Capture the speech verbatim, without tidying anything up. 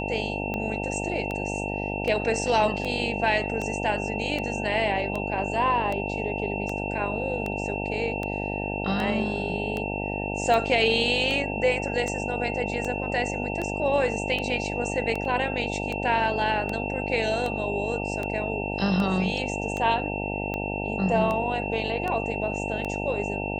tem muitas tretas. Que é o pessoal que vai pros Estados Unidos, né? Aí vão casar e tira aquele visto K um, não sei o quê. Ah. Aí... Só que aí, dentro desses noventa dias, acontecem muitas coisas. Tem gente que você vê claramente que tá lá não porque ama o outro, só quer o uhum. visto, sabe? Então, uhum. é bem legal, tem bastante coisa.